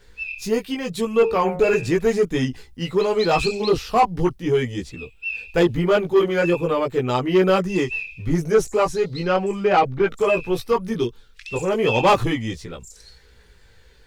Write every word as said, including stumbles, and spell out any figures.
Check ইনের জন্য কাউন্টারে যেতে যেতেই ইকোনমি আসনগুলো সব ভর্তি হয়ে গিয়েছিল, তাই বিমান কর্মীরা যখন আমাকে নামিয়ে না দিয়ে বিজনেস ক্লাসে বিনামূল্যে আপগ্রেড করার প্রস্তাব দিল, তখন আমি অবাক হয়ে গিয়েছিলাম।